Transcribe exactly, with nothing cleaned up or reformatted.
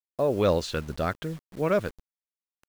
"Oh, well," said the doctor, "what of it?"